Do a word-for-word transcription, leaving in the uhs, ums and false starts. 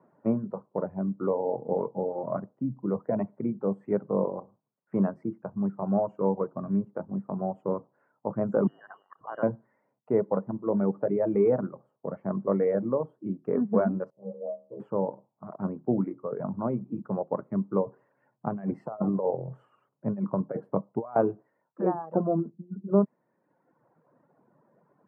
documentos, por ejemplo, o, o artículos que han escrito ciertos financistas muy famosos o economistas muy famosos o gente que, por ejemplo, me gustaría leerlos, por ejemplo, leerlos y que uh-huh. puedan dar eso a, a mi público, digamos, ¿no? Y, y como, por ejemplo, analizarlos en el contexto actual. Claro. Como no